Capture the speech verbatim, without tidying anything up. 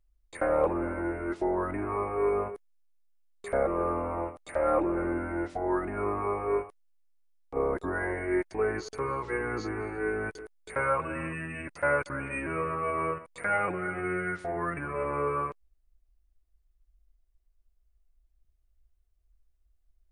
California, Cal, California, a great place to visit. Calipatria, California.